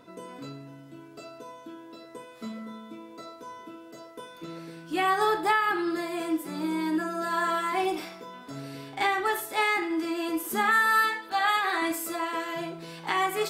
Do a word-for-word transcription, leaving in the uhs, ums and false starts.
Yellow diamonds in the light, and we're standing side by side as you